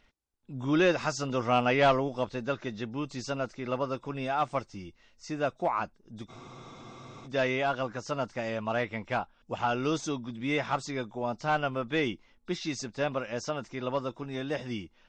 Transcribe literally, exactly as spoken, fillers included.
guuleed xasan durraan ayaa lagu qabtay dalka Jabuuti sanadkii labada kun iyo afartii sida ku cad daayay aqalka sanadka ee Mareykanka waxaa loo soo gudbiyay xabsiga Guantanamo Bay bishii September ee sanadkii labada kun iyo lixdii